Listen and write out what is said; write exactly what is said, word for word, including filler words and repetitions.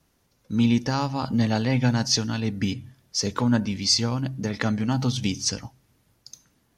Militava nella Lega Nazionale B, seconda divisione del campionato svizzero.